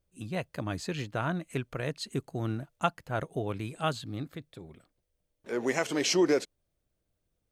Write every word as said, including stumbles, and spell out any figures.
jekk ma jsirx dan il-prezz ikun aktar għoli għażmien fit-tul. Uh, we have to make sure that